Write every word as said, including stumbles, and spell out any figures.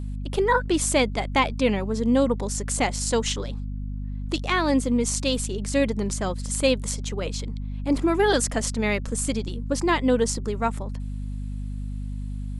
It cannot be said that that dinner was a notable success socially. The Allens and Miss Stacy exerted themselves to save the situation, and Marilla's customary placidity was not noticeably ruffled.